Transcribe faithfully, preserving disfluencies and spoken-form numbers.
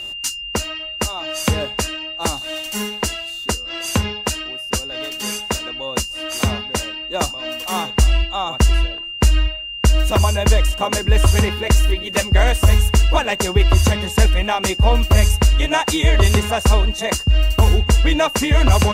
Uh, yeah, uh. Sure. What's all I get this? The boys. Uh, yeah, uh, uh. Some on the vex, call me blessed with the flex. We give them girl sex. But like a wicked, check yourself in a me complex. You not hear, then this a sound check. Oh, we not fear no